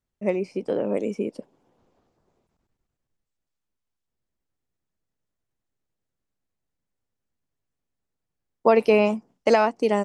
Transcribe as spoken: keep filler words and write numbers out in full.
Te felicito, te felicito. Porque te la vas tirando.